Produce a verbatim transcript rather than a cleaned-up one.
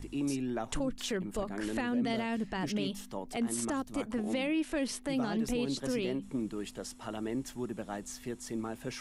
torture book found that out about me and stopped it the very first thing on page three.